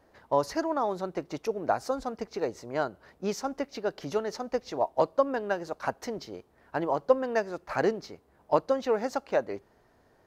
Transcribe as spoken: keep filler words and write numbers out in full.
어, 새로 나온 선택지, 조금 낯선 선택지가 있으면 이 선택지가 기존의 선택지와 어떤 맥락에서 같은지 아니면 어떤 맥락에서 다른지 어떤 식으로 해석해야 될지